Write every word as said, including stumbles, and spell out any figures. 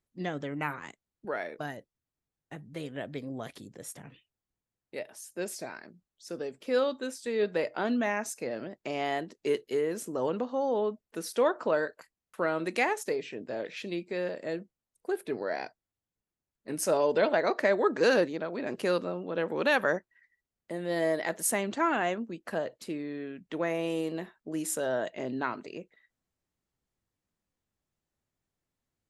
no, they're not. Right. But they ended up being lucky this time. Yes, this time. So they've killed this dude, they unmask him, and it is, lo and behold, the store clerk from the gas station that Shanika and Clifton were at. And so they're like, okay, we're good. You know, we done killed them, whatever, whatever. And then at the same time, we cut to Dwayne, Lisa, and Nnamdi.